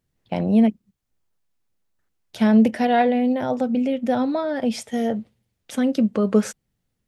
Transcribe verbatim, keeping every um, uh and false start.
Yani yine kendi kararlarını alabilirdi ama işte sanki babası